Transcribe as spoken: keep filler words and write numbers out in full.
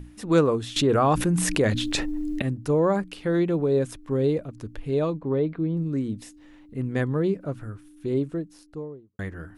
willows she had often sketched, and Dora carried away a spray of the pale gray-green leaves in memory of her favorite story writer.